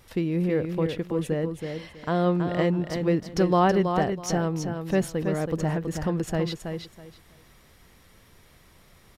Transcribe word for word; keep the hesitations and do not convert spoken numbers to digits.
for you here at four Triple Z, um, um, and, and we're delighted, delighted that, um, that um, firstly we're able to have this conversation. conversation.